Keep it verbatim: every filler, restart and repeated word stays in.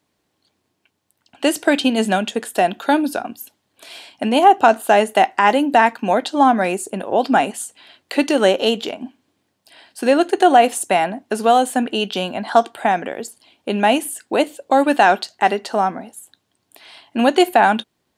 This protein is known to extend chromosomes, and they hypothesized that adding back more telomerase in old mice could delay aging. So they looked at the lifespan as well as some aging and health parameters in mice with or without added telomerase. And what they found